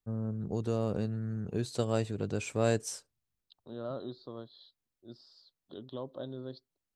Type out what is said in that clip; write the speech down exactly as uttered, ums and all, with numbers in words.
Ähm, oder in Österreich oder der Schweiz. Ja, Österreich ist, glaub, eine recht